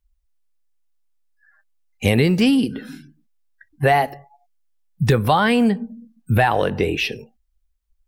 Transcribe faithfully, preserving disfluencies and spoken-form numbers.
And indeed, that divine validation